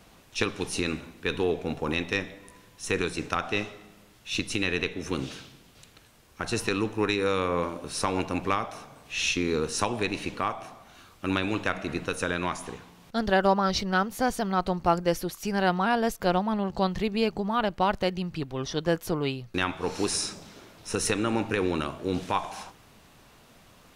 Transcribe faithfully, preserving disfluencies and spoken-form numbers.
cel puțin pe două componente, seriozitate și ținere de cuvânt. Aceste lucruri uh, s-au întâmplat și uh, s-au verificat în mai multe activități ale noastre. Între Roman și Neamț s-a semnat un pact de susținere, mai ales că Romanul contribuie cu mare parte din P I B-ul județului. Ne-am propus să semnăm împreună un pact